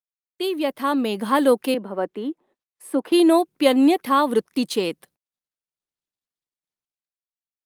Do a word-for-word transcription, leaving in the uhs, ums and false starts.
ती व्यथा मेघालोके भवति सुखिनोऽप्यन्यथा वृत्तिचेत।